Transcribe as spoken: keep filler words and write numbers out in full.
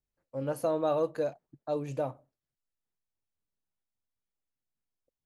On a ça au Maroc, euh, à Oujda.